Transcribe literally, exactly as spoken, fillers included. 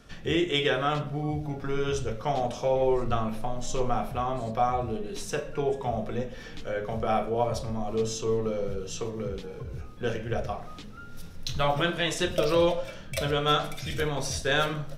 Et également beaucoup plus de contrôle dans le fond sur ma flamme. On parle de sept tours complets euh, qu'on peut avoir à ce moment-là sur le, sur le, le, le régulateur. Donc même principe toujours, simplement flipper mon système,